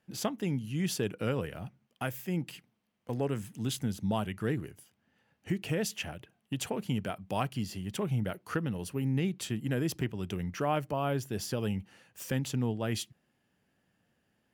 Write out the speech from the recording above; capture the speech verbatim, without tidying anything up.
Something you said earlier, I think a lot of listeners might agree with. Who cares, Chad? You're talking about bikies here. You're talking about criminals. We need to, you know, these people are doing drive-bys. They're selling fentanyl-laced.